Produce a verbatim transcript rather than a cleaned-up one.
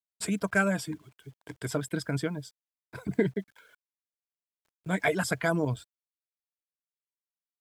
Sí, tocada, sí, te, te sabes tres canciones. No, ahí la sacamos.